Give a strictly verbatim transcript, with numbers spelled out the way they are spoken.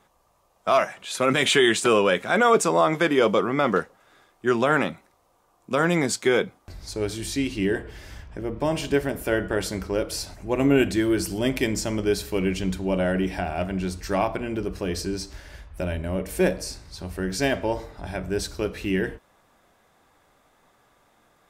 Alright, just want to make sure you're still awake. I know it's a long video, but remember, you're learning. Learning is good. So as you see here, I have a bunch of different third-person clips. What I'm going to do is link in some of this footage into what I already have and just drop it into the places that I know it fits. So for example, I have this clip here.